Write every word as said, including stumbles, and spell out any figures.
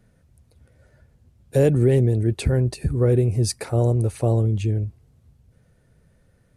Ed Raymond returned to writing his column the following June.